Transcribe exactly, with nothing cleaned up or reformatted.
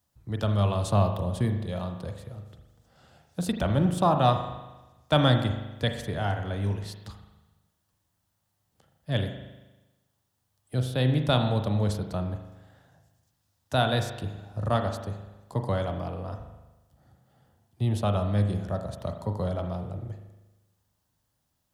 mitä me ollaan saatu, on synti ja anteeksianto. Ja sitä me nyt saadaan tämänkin tekstin äärellä julistaa. Eli jos ei mitään muuta muisteta, niin tää leski rakasti koko elämällään. Niin saadaan mekin rakastaa koko elämällämme.